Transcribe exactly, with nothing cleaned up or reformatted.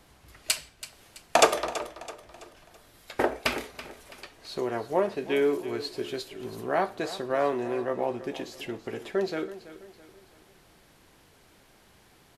So what I wanted to do was to just wrap this around and then rub all the digits through, but it turns out